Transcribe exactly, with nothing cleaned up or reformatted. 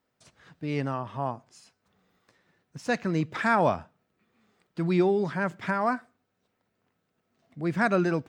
be in our hearts. Secondly, power. Do we all have power? We've had a little